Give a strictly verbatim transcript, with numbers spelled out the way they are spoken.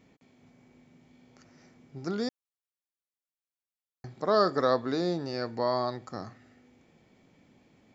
длинные фильмы про ограбление банка